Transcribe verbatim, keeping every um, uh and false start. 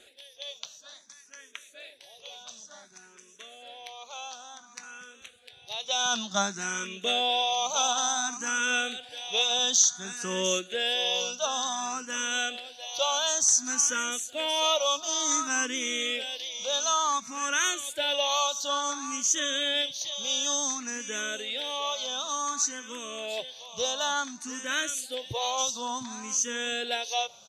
قدم قدم باردم به عشق تو دل دادم تا اسم سقا رو میبری دلا پر از تلاطم میشه میون دریای عاشقا دلم تو دست و پا گم میشه لقب